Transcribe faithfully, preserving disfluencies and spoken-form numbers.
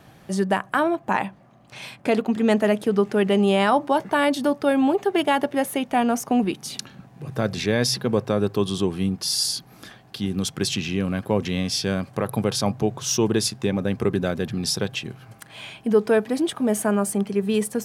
da Amapar. Quero cumprimentar aqui o doutor Daniel. Boa tarde, doutor. Muito obrigada por aceitar nosso convite. Boa tarde, Jéssica. Boa tarde a todos os ouvintes que nos prestigiam, né, com a audiência, para conversar um pouco sobre esse tema da improbidade administrativa. E, doutor, para a gente começar a nossa entrevista, eu